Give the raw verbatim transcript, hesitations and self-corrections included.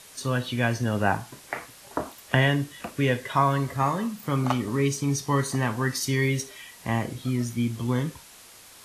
So I'll let you guys know that. And we have Colin calling from the Racing Sports Network series. Uh, he is the Blimp.